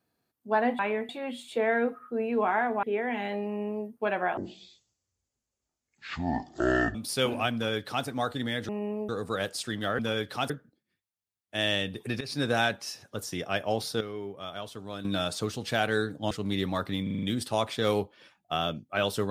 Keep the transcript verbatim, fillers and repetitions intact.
why don't you, you share who you are, why you're here, and whatever else? Sure. Um, so I'm the content marketing manager over at StreamYard. The content, and in addition to that, let's see. I also uh, I also run uh, Social Chatter, social media marketing news talk show. Um, I also